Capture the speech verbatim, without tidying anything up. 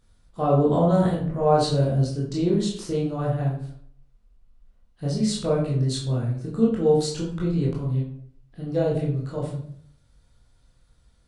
I will honour and prize her as the dearest thing I have." As he spoke in this way, the good dwarfs took pity upon him and gave him the coffin.